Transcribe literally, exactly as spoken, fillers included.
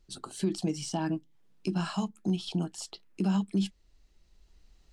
so gefühlsmäßig sagen, überhaupt nicht nutzt, überhaupt nicht